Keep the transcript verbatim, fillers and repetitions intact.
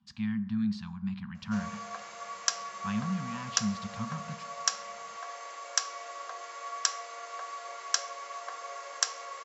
scared doing so would make it return. My only reaction was to cover up the tr